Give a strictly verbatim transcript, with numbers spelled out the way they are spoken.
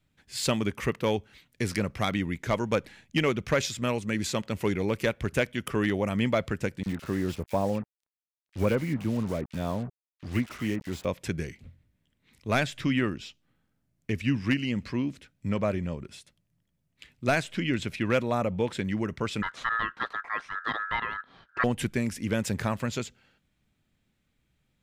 some of the crypto is going to probably recover. But, you know, the precious metals may be something for you to look at. Protect your career. What I mean by protecting your career is the following. Whatever you're doing right now, recreate yourself today. Last two years, if you really improved, nobody noticed. Last two years, if you read a lot of books and you were the person going to things, events, and conferences,